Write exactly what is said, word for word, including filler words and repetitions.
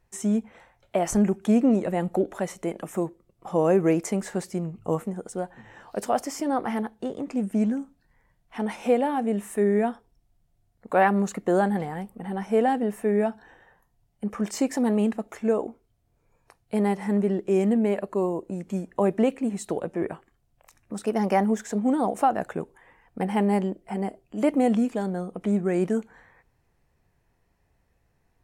sige, er sådan logikken i at være en god præsident og få høje ratings hos din offentlighed osv. Og jeg tror også, det siger noget om, at han har egentlig villet, han har hellere ville føre, nu gør jeg måske bedre, end han er, ikke? Men han har hellere ville føre en politik, som han mente var klog, end at han ville ende med at gå i de øjeblikkelige historiebøger. Måske vil han gerne huske som hundrede år for at være klog, men han er, han er lidt mere ligeglad med at blive rated